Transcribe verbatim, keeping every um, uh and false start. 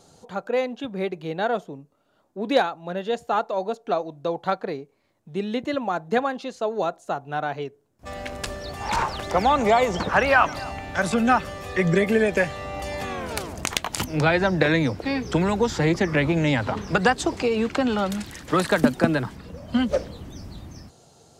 ठाकरे यांची भेट घेणार असून उद्या म्हणजे सात ऑगस्टला उद्धव ठाकरे दिल्लीतील माध्यमांशी संवाद साधणार आहेत। Come on guys, hurry up. अरे सुनना, एक ब्रेक ले लेते हैं। Guys, I'm telling you, तुम लोगों को सही से ट्रैकिंग नहीं आता। But that's okay, you can learn. रोज का ढक्कन देना।